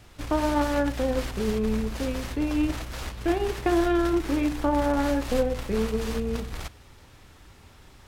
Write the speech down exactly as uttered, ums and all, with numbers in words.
Father, sweet, sweet, sweet, strength comes, sweet Father, sweet.